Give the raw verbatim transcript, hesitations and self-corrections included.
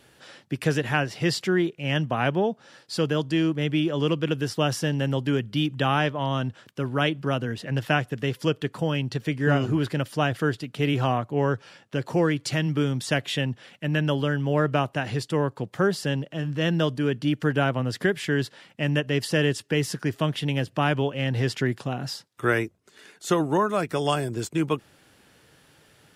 because it has history and Bible. So they'll do maybe a little bit of this lesson, then they'll do a deep dive on the Wright brothers and the fact that they flipped a coin to figure mm. out who was going to fly first at Kitty Hawk, or the Corrie ten Boom section. And then they'll learn more about that historical person. And then they'll do a deeper dive on the scriptures, and that they've said it's basically functioning as Bible and history class. Great. So Roar Like a Lion, this new book.